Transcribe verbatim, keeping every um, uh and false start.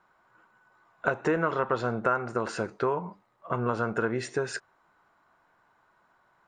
Atén els representants del sector en les entrevistes que realitza.